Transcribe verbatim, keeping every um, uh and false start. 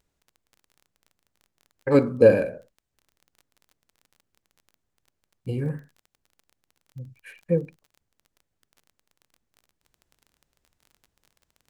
ياخد. ايوه.